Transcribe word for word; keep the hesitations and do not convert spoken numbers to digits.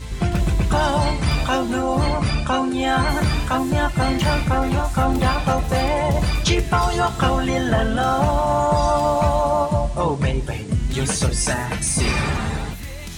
Câu, câu nô, câu nhá, câu nhá, câu nhá, câu nhá, câu nhá, câu bé, chỉ bao nhiêu câu liên là lô. Oh baby, you're so sexy.